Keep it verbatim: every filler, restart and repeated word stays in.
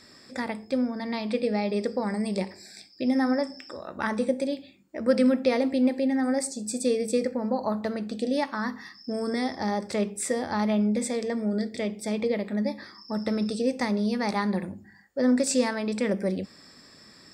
Correct മൂന്നെണ്ണമായിട്ട് divide ചെയ്ത് പോകണമെന്നില്ല. പിന്നെ നമ്മൾ ആദ്യമൊത്തിരി ബുദ്ധിമുട്ടിയാലും പിന്നെ പിന്നെ നമ്മൾ സ്റ്റിച്ച് ചെയ്ത് ചെയ്ത് പോകുമ്പോൾ ഓട്ടോമാറ്റിക്കലി ആ മൂന്ന് ത്രെഡ്സ് ആ രണ്ട് സൈഡിലെ മൂന്ന് ത്രെഡ്സായിട്ട് കിടക്കുന്നത് ഓട്ടോമാറ്റിക്കലി തനിയെ വരാൻ തുടങ്ങും. അപ്പോൾ നമുക്ക് ചെയ്യാൻ വേണ്ടിയിട്ട് എളുപ്പമായിരിക്കും.